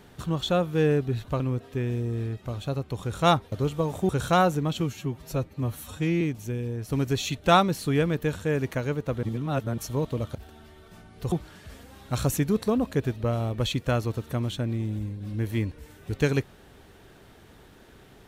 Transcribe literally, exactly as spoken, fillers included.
אנחנו עכשיו פרנו את פרשת התוכחה. הקדוש ברוך הוא, תוכחה זה משהו שהוא קצת מפחיד, זה, זאת אומרת, זה שיטה מסוימת איך לקרב את הבן מלמד, למצוות או לקט. החסידות לא נוקטת בשיטה הזאת עד כמה שאני מבין. יותר